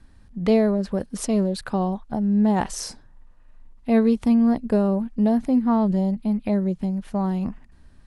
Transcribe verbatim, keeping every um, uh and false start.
There was what the sailors call a mess. Everything let go, nothing hauled in, and everything flying.